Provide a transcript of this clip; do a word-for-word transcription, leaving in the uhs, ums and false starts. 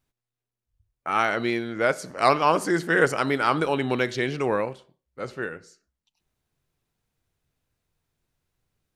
I I mean, that's hon honestly, it's fierce. I mean, I'm the only Monet exchange in the world. That's fierce.